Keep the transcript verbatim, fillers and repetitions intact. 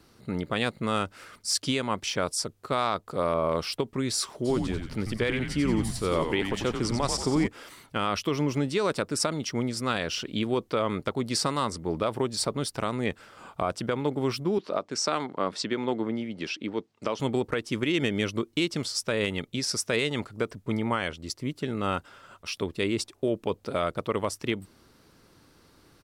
Непонятно, с кем общаться, как, что происходит, Ходит, на тебя ориентируются, приехал человек из Москвы, что же нужно делать, а ты сам ничего не знаешь. И вот такой диссонанс был, да, вроде с одной стороны тебя многого ждут, а ты сам в себе многого не видишь. И вот должно было пройти время между этим состоянием и состоянием, когда ты понимаешь действительно, что у тебя есть опыт, который востребован.